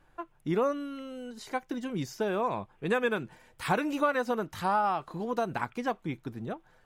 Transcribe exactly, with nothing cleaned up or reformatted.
이런 시각들이 좀 있어요. 왜냐하면은 다른 기관에서는 다 그거보다 낮게 잡고 있거든요.